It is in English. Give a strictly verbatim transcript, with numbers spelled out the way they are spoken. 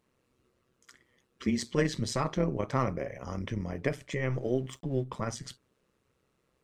Please place Misato Watanabe onto my Def Jam Old School Classics